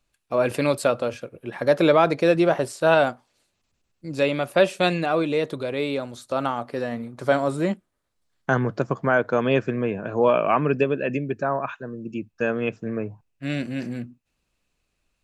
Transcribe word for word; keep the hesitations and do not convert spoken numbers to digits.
او ألفين وتسعتاشر. الحاجات اللي بعد كده دي بحسها زي ما فيهاش فن قوي، اللي هي تجارية مصطنعة كده يعني. انت فاهم قصدي؟ انا متفق معاك مية في المية. هو عمرو دياب القديم بتاعه احلى من الجديد ده مية في المية. امم